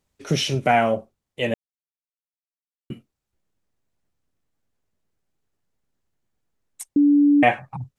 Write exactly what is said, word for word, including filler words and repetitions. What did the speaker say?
Christian Bale in it. Yeah.